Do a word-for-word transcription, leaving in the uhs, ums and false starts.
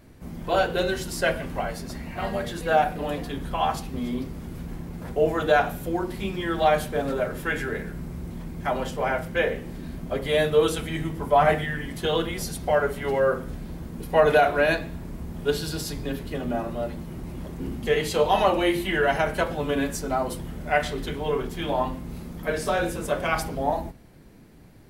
But then there's the second price, is how much is that going to cost me over that fourteen year lifespan of that refrigerator? How much do I have to pay? Again, those of you who provide your utilities as part of your as part of that rent, this is a significant amount of money. Okay, so on my way here, I had a couple of minutes, and I was actually took a little bit too long. I decided, since I passed them all,